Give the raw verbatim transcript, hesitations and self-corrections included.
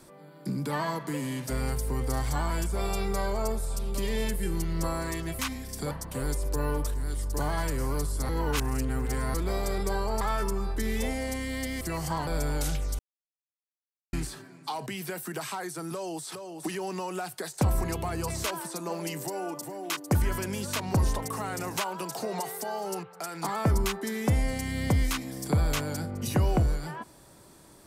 And I'll be there for the highs and lows. Give you mine if that gets broke. By your side, you know you're all alone. I will be your heart. I'll be there through the highs and lows. We all know life gets tough when you're by yourself, it's a lonely road. If you ever need someone, stop crying around and call my phone. And I will be there. Yo,